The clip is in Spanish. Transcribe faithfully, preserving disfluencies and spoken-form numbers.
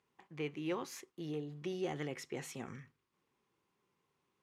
de Dios y el día de la expiación.